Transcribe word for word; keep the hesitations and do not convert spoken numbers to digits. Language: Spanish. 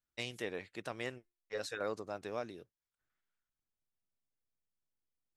e interés, que también puede ser algo totalmente válido.